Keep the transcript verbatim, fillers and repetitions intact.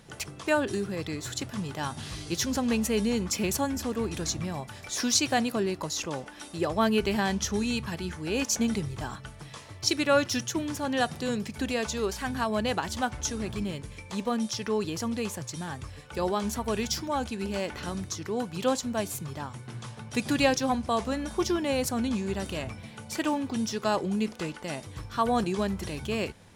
특별의회를 소집합니다. 이 충성 맹세는 재선서로 이뤄지며 수시간이 걸릴 것으로 이 여왕에 대한 조의 발의 후에 진행됩니다. 십일월 주총선을 앞둔 빅토리아주 상하원의 마지막 주 회기는 이번 주로 예정돼 있었지만 여왕 서거를 추모하기 위해 다음 주로 미뤄진 바 있습니다. 빅토리아주 헌법은 호주 내에서는 유일하게 새로운 군주가 옹립될 때 하원 의원들에게